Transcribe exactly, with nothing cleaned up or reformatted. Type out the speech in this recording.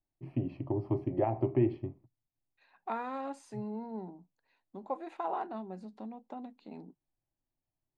Fish, como se fosse gato ou peixe? Ah, sim. Nunca ouvi falar, não, mas eu estou notando aqui.